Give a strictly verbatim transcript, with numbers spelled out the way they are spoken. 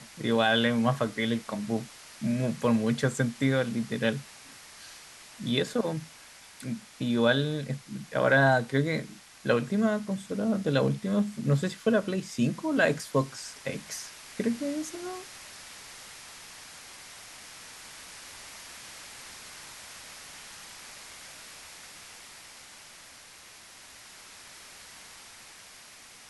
Igual es más factible el combo mu- por muchos sentidos, literal. Y eso, igual, es- ahora creo que la última consola de la última, no sé si fue la Play cinco o la Xbox X. Creo que esa, ¿no?